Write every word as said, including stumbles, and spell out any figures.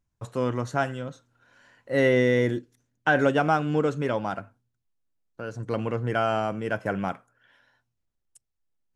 todos los años. Eh, a ver, lo llaman Muros Mira Mar. ¿Sabes? En plan, Muros mira, mira hacia el mar.